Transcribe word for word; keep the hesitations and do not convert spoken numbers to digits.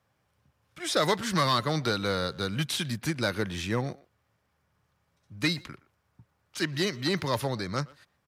plus ça va, plus je me rends compte de, le, de l'utilité de la religion deep. C'est bien, bien profondément.